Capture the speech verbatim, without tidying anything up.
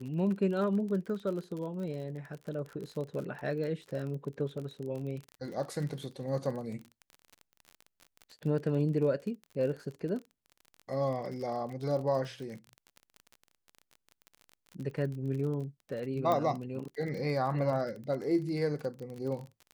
ممكن اه ممكن توصل لسبعمية يعني، حتى لو في اقساط ولا حاجة قشطة يعني، ممكن توصل لسبعمية. الاكسنت ب ستمية وتمانين. ستمية وتمانين دلوقتي هي رخصت كده؟ اه لا، موديل اربعة وعشرين. ده كانت بمليون لا تقريبا او لا، مليون. مليون ايه يا عم؟ ده ده الاي دي هي اللي كانت بمليون.